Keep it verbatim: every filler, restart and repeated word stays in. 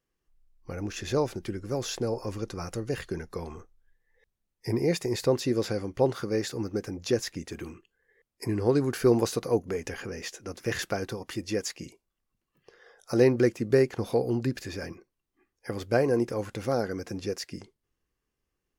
Maar dan moest je zelf natuurlijk wel snel over het water weg kunnen komen. In eerste instantie was hij van plan geweest om het met een jetski te doen. In een Hollywoodfilm was dat ook beter geweest, dat wegspuiten op je jetski. Alleen bleek die beek nogal ondiep te zijn. Er was bijna niet over te varen met een jetski.